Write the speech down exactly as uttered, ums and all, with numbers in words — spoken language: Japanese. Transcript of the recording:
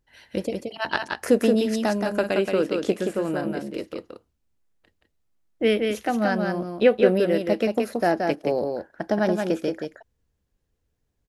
めちゃめちゃあ首に負担がかかりそうできつそうなんですけど。で、しかもあの、よく見るタケコプターってこう、頭につけて